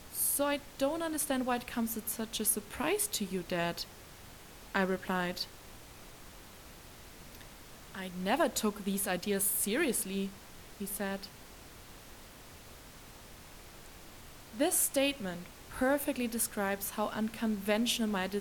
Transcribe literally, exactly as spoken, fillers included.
So I don't understand why it comes as such a surprise to you, Dad, I replied. I never took these ideas seriously, he said. This statement perfectly describes how unconventional my